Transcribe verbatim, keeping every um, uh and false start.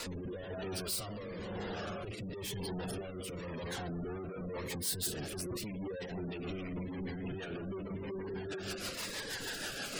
There's a summer, the conditions and the flows are going to become more and more consistent. Because the T V Act, when they do, you know,